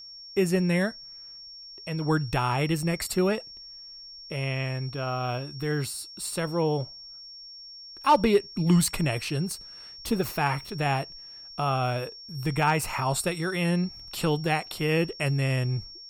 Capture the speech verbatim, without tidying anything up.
is in there, and the word died is next to it. And uh, there's several, albeit loose connections, to the fact that uh, the guy's house that you're in killed that kid and then